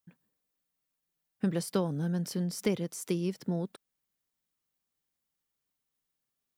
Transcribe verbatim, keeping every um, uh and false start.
Hun ble stående mens hun stirret stivt mot